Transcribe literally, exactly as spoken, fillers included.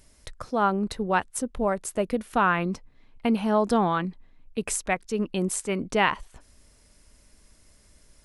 clung to what supports they could find and held on, expecting instant death.